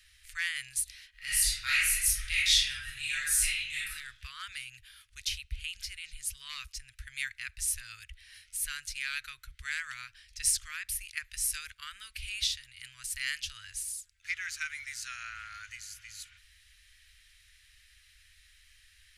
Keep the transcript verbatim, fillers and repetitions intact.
friends as to ISIS' prediction of the New York City nuclear bombing, which he painted in his loft in the premiere episode. Santiago Cabrera describes the episode on location in Los Angeles. Peter's having these, uh, these, these